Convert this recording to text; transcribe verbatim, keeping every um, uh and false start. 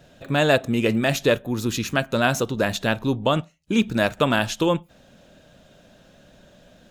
Mellett még egy mesterkurzus is megtalálsz a Tudástár Klubban Lipner Tamástól,